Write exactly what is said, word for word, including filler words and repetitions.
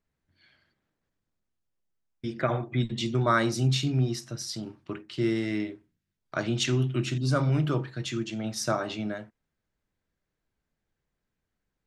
Fica um pedido mais intimista, assim, porque a gente u utiliza muito o aplicativo de mensagem, né?